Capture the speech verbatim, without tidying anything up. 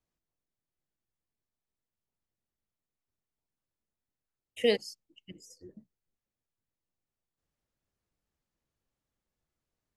确实确实。